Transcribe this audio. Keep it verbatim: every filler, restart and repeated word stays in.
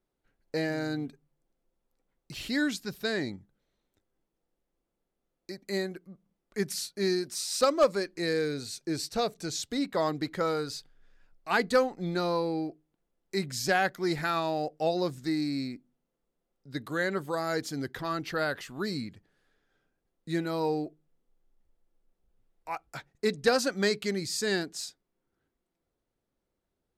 And here's the thing. It, and it's it's some of it is is tough to speak on because I don't know exactly how all of the the grant of rights and the contracts read. You know, I, it doesn't make any sense